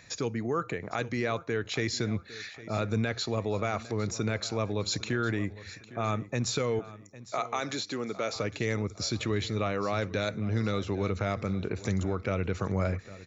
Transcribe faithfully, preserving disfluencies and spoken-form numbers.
still be working. I'd be out there chasing uh, the next level of affluence, the next level of security. Um, and so uh, I'm just doing the best I can with the situation that I arrived at, and who knows what would have happened if things worked out a different way.